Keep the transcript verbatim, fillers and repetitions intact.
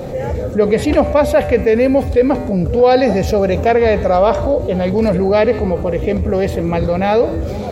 Lo que sí nos pasa es que tenemos temas puntuales de sobrecarga de trabajo en algunos lugares, como por ejemplo es en Maldonado,